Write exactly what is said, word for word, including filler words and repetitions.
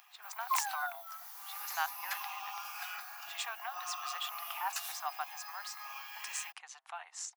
She was not startled. She was not irritated. She showed no disposition to cast herself on his mercy and to seek his advice.